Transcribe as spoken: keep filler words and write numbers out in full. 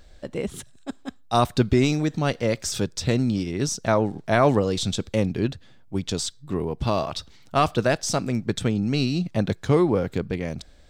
at this. After being with my ex for ten years, our our relationship ended. We just grew apart. After that, something between me and a co-worker began.